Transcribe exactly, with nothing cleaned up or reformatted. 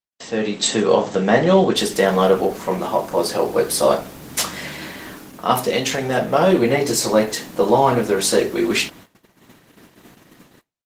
thirty-two of the manual, which is downloadable from the Hot Pos Help website. After entering that mode, we need to select the line of the receipt we wish